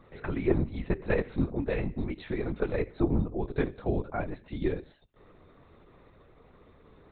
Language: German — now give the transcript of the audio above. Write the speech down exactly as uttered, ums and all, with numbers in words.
Eskalieren diese Treffen und enden mit schweren Verletzungen oder dem Tod eines Tieres.